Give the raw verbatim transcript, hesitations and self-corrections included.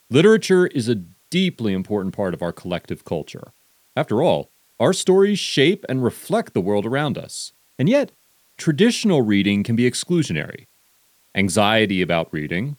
Literature is a deeply important part of our collective culture. After all, our stories shape and reflect the world around us. And yet, traditional reading can be exclusionary. Anxiety about reading,